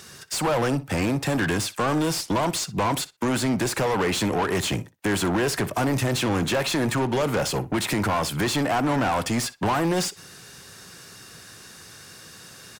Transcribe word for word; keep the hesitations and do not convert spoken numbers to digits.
swelling, pain, tenderness, firmness, lumps, bumps, bruising, discoloration, or itching. There's a risk of unintentional injection into a blood vessel, which can cause vision abnormalities, blindness,